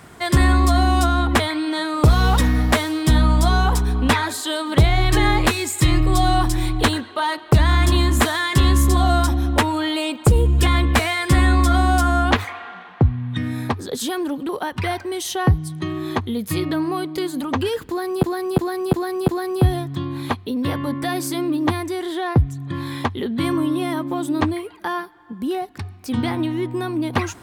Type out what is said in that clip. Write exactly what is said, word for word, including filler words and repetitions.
эн эл о, эн эл о, эн эл о, наше время истекло, и пока не занесло, улети как эн эл о. Зачем друг другу опять мешать? Лети домой ты с других планет, планет, планет, планет, планет. И не пытайся меня держать, любимый неопознанный объект. Тебя не видно, мне уж